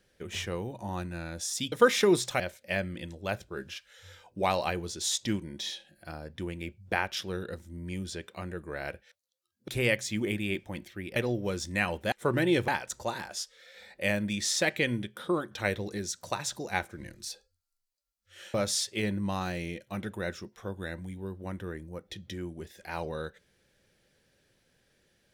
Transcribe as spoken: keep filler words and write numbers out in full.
show on uh, C. The first show's F M in Lethbridge while I was a student uh, doing a Bachelor of Music undergrad. K X U eighty-eight point three title was Now That for many of that's class. And the second current title is Classical Afternoons. Us in my undergraduate program, we were wondering what to do with our